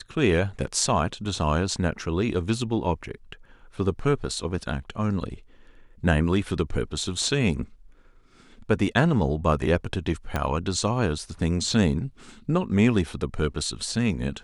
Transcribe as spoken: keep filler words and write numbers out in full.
It's clear that sight desires naturally a visible object for the purpose of its act only, namely for the purpose of seeing. But the animal, by the appetitive power, desires the thing seen, not merely for the purpose of seeing it,